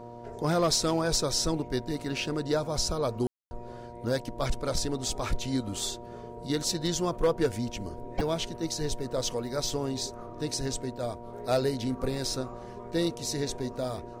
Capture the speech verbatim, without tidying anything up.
com relação a essa ação do P T que ele chama de avassalador, né, que parte para cima dos partidos, e ele se diz uma própria vítima. Eu acho que tem que se respeitar as coligações, tem que se respeitar a lei de imprensa, tem que se respeitar